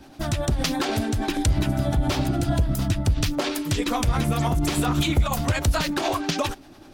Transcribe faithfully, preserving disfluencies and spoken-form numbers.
Wir kommen langsam auf die Sache. Ich glaub, Rap sei tot, doch